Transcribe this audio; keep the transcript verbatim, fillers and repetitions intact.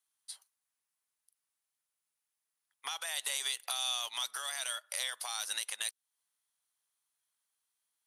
My bad, David. Uh, my girl had her AirPods and they connected.